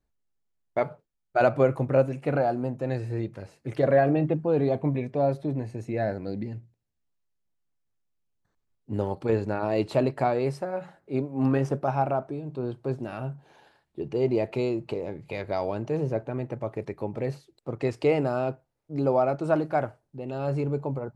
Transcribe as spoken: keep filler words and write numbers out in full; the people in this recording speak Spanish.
pa- para poder comprarte el que realmente necesitas, el que realmente podría cumplir todas tus necesidades, más bien. No, pues nada, échale cabeza y un mes se pasa rápido, entonces pues nada, yo te diría que, que, que aguantes exactamente para que te compres, porque es que de nada, lo barato sale caro, de nada sirve comprar